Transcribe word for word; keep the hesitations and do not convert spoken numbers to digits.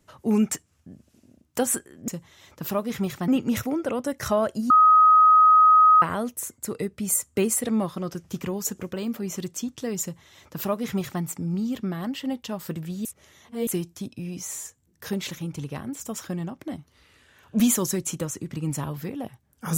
Und das, da frage ich mich, wenn ich mich wundere, oder, K I die Welt zu etwas Besserem machen oder die grossen Probleme von unserer Zeit lösen, da frage ich mich, wenn es wir Menschen nicht schaffen, wie sollte uns künstliche Intelligenz das können abnehmen? Wieso sollte sie das übrigens auch wollen?